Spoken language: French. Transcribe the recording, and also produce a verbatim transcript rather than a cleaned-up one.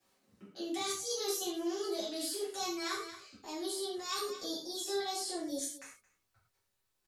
Une partie de ces mondes, le sultanat, la musulmane, est isolationniste.